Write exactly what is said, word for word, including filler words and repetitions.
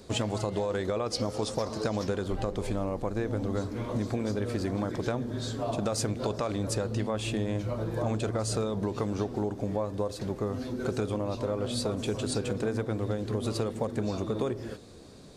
Și am fost a doua oară egalați, mi-a fost foarte teamă de rezultatul final al partidei, pentru că din punct de vedere fizic nu mai puteam, ce dasem total inițiativa și am încercat să blocăm jocul lor cumva, doar să ducă către zona laterală și să încerce să centreze, pentru că introduseseră foarte mulți jucători.